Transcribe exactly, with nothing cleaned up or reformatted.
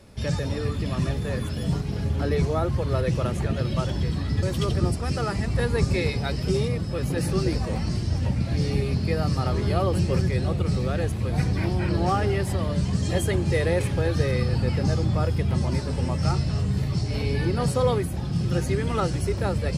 que he tenido últimamente, este, al igual por la decoración del parque. Pues lo que nos cuenta la gente es de que aquí pues es único y quedan maravillados porque en otros lugares pues no, no hay eso, ese interés pues de, de tener un parque tan bonito como acá. Y, y no solo recibimos las visitas de aquí,